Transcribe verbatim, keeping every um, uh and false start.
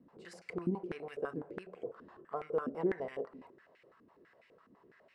just communicating with other people on the internet.